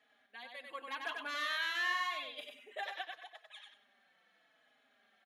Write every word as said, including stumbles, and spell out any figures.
ได้เป็นคนรับดอกไม้